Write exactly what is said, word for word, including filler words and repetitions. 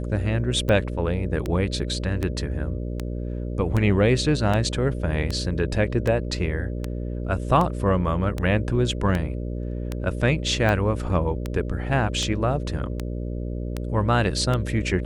the hand respectfully that Waits extended to him, but when he raised his eyes to her face and detected that tear, a thought for a moment ran through his brain, a faint shadow of hope that perhaps she loved him, or might at some future